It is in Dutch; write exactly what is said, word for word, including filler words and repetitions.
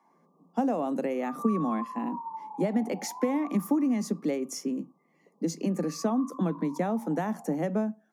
Hallo Andrea, goedemorgen. Jij bent expert in voeding en suppletie. Dus interessant om het met jou vandaag te hebben